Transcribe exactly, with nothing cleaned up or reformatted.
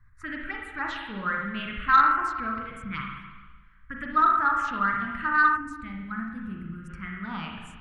So the prince rushed forward and made a powerful stroke at its neck, but the blow fell short and cut off instead one of the Gigaboos' ten legs.